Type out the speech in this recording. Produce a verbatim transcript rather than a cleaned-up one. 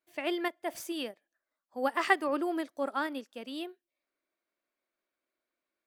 في علم التفسير هو أحد علوم القرآن الكريم